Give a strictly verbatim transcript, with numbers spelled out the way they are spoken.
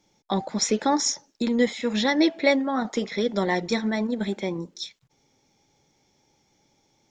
En conséquence, ils ne furent jamais pleinement intégrés dans la Birmanie britannique.